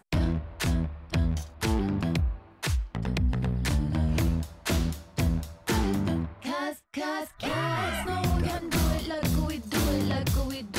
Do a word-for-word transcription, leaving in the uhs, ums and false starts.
Cause, cause, cause, no one can do it like we do it, like we do